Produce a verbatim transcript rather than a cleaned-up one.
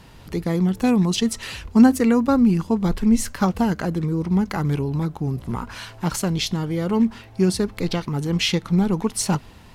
გაიმართა, რომელშიც მონაწილეობა მიიღო ბათუმის ქალთა აკადემიურმა კამერულმა გუნდმა. აღსანიშნავია, რომ იოსებ კეჭაყმაძემ შექმნა როგორც